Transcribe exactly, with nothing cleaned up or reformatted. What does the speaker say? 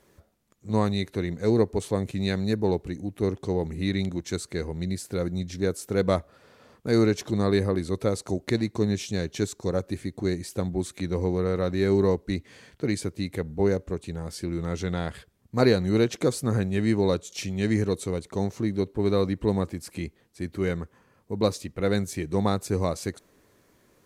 No a niektorým europoslankyniam nebolo pri útorkovom hearingu českého ministra nič viac treba. Na Jurečku naliehali s otázkou, kedy konečne aj Česko ratifikuje Istanbulský dohovor Rady Európy, ktorý sa týka boja proti násiliu na ženách. Marian Jurečka v snahe nevyvolať či nevyhrocovať konflikt odpovedal diplomaticky, citujem, v oblasti prevencie domáceho a sexuálneho